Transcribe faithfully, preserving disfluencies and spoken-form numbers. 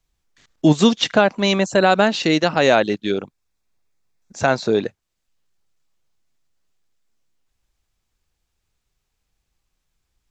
Uzuv çıkartmayı mesela ben şeyde hayal ediyorum. Sen söyle.